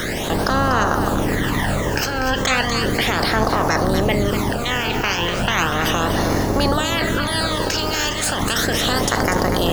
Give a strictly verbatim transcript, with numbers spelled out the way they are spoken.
แล้วก็คือการหาทางออกแบบนี้มันง่ายไปหรือเปล่านะคะมินว่าเรื่องที่ง่ายที่สุดก็คือแค่จัดการตัวเอง